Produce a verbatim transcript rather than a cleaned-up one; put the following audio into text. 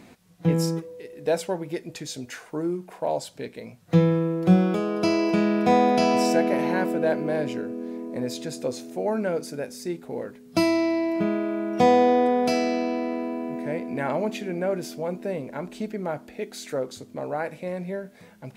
It's that's where we get into some true cross picking. The second half of that measure, and it's just those four notes of that C chord. Okay, now I want you to notice one thing. I'm keeping my pick strokes with my right hand here. I'm